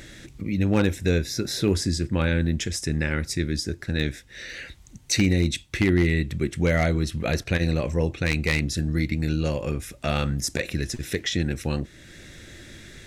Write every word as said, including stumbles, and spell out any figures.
You know, one of the sources of my own interest in narrative is the kind of teenage period, which where I was I was playing a lot of role playing games and reading a lot of um, speculative fiction of one